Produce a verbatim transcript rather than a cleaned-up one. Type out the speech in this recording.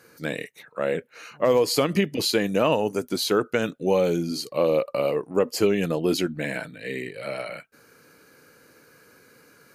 snake, right? Although some people say no, that the serpent was a, a reptilian, a lizard man, a uh,